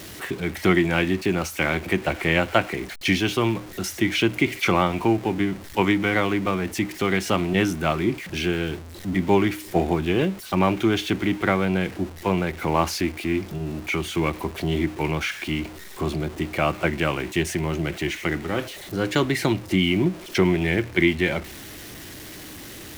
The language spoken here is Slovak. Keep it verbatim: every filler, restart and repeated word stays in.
ktorý nájdete na stránke takej a takej. Čiže som z tých všetkých článkov povy, povyberal iba veci, ktoré sa mne zdali, že by boli v pohode, a mám tu ešte pripravené úplné klasiky, čo sú ako knihy, ponožky, kozmetika a tak ďalej. Tie si môžeme tiež prebrať. Začal by som tým, čo mne príde ako